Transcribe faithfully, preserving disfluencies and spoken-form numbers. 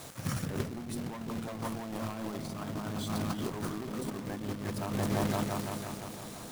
At least one California highway sign managed to be overlooked for many years.